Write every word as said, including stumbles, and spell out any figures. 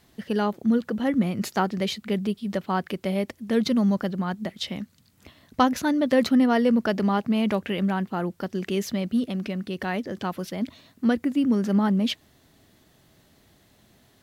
के खिलाफ मुल्क भर में इंसदाद दहशतगर्दी की दफात के तहत दर्जनों मुकदमात दर्ज हैं। पाकिस्तान में दर्ज होने वाले मुकदमात में डॉक्टर इमरान फारूक कत्ल केस में भी एम क्यू एम के कायद अल्ताफ़ हुसैन मरकज़ी मुल्ज़मान में